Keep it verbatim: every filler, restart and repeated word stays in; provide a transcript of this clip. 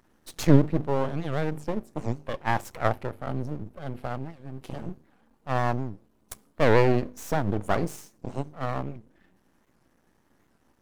to people in the United States. Mm-hmm. They ask after friends and, and family and kin. Um, they send advice. Mm-hmm. um,